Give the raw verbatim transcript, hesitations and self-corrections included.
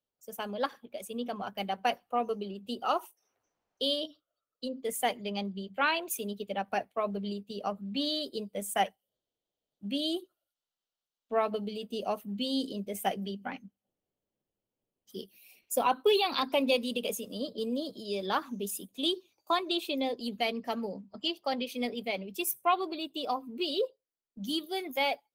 So samalah dekat sini kamu akan dapat probability of A intersect dengan B prime. Sini kita dapat probability of B intersect B, probability of B intersect B prime. Okay. So apa yang akan jadi dekat sini, ini ialah basically conditional event kamu. Okay, conditional event which is probability of B given that